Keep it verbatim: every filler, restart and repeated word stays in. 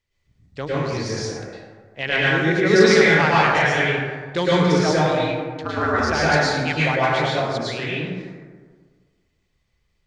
Don't don't use this light. And I mean, if you're listening to a podcast, I mean, don't, don't do a selfie, turn around the side so you can't watch yourself on the screen.